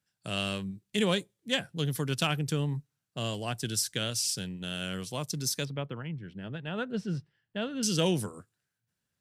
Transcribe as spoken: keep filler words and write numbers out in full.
um, anyway, yeah, looking forward to talking to him. Uh, a lot to discuss, and uh, there's lots to discuss about the Rangers now that now that this is now that this is over.